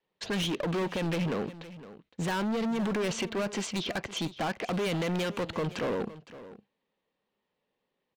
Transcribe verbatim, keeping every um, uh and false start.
Snaží obloukem vyhnout. Záměrně buduje situace svých akcí tak, aby je neměl pod kontrolou.